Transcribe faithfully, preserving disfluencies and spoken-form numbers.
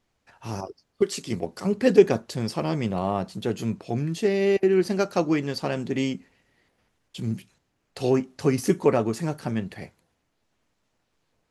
아, 솔직히 뭐 깡패들 같은 사람이나 진짜 좀 범죄를 생각하고 있는 사람들이 좀 더, 더 있을 거라고 생각하면 돼.